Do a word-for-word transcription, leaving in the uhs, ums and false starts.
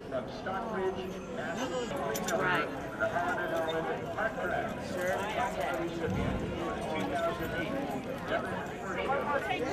From Stockbridge, right. The Holiday Island Park Drive. Sure. two thousand eight.